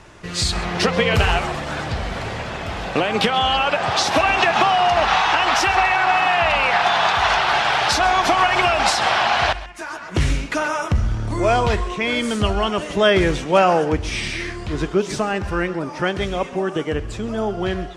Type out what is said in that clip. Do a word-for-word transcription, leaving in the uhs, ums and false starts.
Trippier now. Lingard, splendid ball, and Dele Alli! Two for England! Well, it came in the run of play as well, which was a good sign for England. Trending upward, they get a two nil win